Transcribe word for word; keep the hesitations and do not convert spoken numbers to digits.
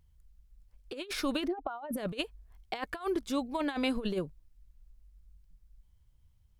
এই সুবিধা পাওয়া যাবে অ্যাকাউন্ট যুগ্ম নামে হলেও।